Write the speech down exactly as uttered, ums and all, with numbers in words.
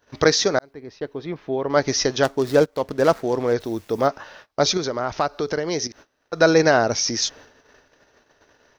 impressionante che sia così in forma, che sia già così al top della formula e tutto, ma, ma scusa, ma ha fatto tre mesi ad allenarsi